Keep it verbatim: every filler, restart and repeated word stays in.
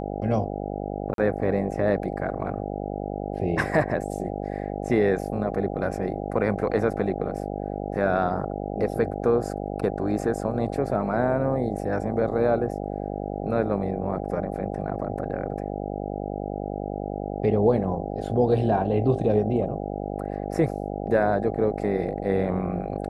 Bueno, Referencia épica, hermano. sí. Sí, sí, es una película así. Por ejemplo, esas películas. O sea, efectos que tú dices son hechos a mano y se hacen ver reales. No es lo mismo actuar enfrente de una pantalla verde. Pero bueno, supongo que es la, la industria de hoy en día, ¿no? Sí, ya yo creo que em,